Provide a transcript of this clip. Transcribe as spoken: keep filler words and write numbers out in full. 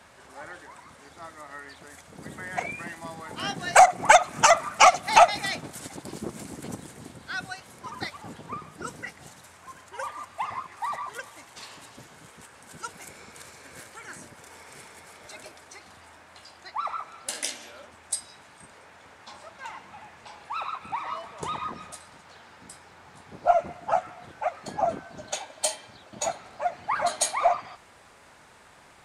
Let her go. It's not going to hurt anything. We may have to bring him all the way back. Hey, hey, hey, hey. I wait. Look back. Look back. Look back. Look back. Look back. What is it? Check it. Check it. Check it. There you go. Look back.